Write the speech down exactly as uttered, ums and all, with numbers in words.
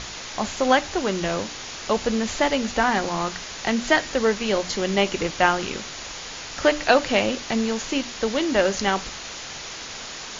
I'll select the window, open the Settings dialog, and set the reveal to a negative value. Click OK and you'll see that the windows now